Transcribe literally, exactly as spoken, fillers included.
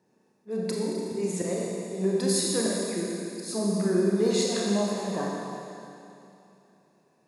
Le dos, les ailes et le dessus de la queue sont bleus légèrement verdâtres.